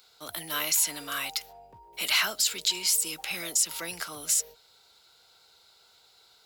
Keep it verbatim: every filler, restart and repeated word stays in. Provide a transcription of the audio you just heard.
and niacinamide. It helps reduce the appearance of wrinkles.